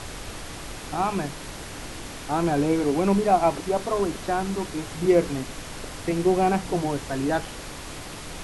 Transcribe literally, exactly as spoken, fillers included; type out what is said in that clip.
Ah, me, ah, me alegro. Bueno, mira, aquí aprovechando que es viernes, tengo ganas como de salir a